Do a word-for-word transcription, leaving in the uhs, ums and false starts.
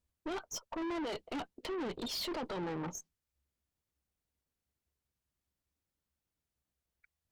いや、そこまで、いや、多分一緒だと思います。